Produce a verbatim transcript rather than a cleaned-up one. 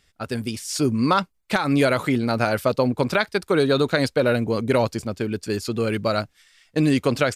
att en viss summa kan göra skillnad här. För att om kontraktet går ut, ja då kan ju spelaren gå gratis naturligtvis. Och då är det bara en ny kontrakt.